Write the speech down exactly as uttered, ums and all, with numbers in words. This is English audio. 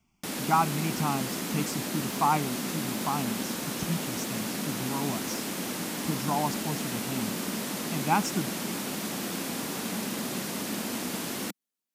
God many times takes us through the fire to refine us, to teach us things, to grow us, to draw us closer to Him. And that's the